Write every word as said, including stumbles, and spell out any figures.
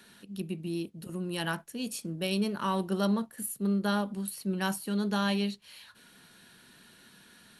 gibi bir durum yarattığı için beynin algılama kısmında bu simülasyona dair